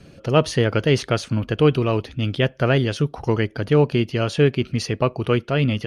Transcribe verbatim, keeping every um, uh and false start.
lapse ja ka täiskasvanute toidulaud ning jätta välja suhkrurikkad joogid ja söögid, mis ei paku toitaineid